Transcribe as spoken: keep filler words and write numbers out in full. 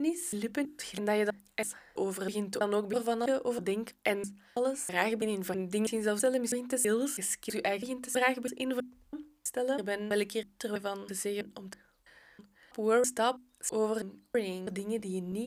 is, lippen, en dat je dan over begint dan ook van je overdenken en alles graag binnen van dingen zien zelfstellen, misschien te skills, je skills je eigen te graag in stellen. Ik ben wel een keer terug van te zeggen om te poor stop over dingen die je niet